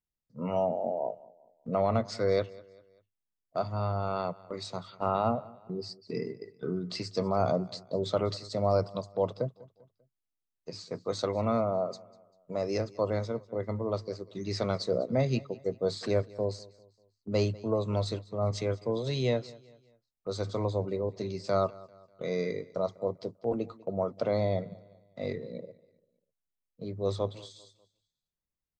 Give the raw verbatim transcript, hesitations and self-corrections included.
no, no van a acceder a, pues, ajá, este, el sistema, el- a usar el sistema de transporte. Este, pues algunas medidas podrían ser, por ejemplo, las que se utilizan en Ciudad de México, que pues ciertos vehículos no circulan ciertos días, pues esto los obliga a utilizar eh, transporte público como el tren, eh, y pues otros.